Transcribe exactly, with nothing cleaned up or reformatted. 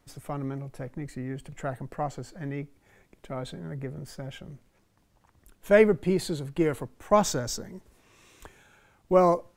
It's the fundamental techniques you use to track and process any guitars in a given session. Favorite pieces of gear for processing? Well,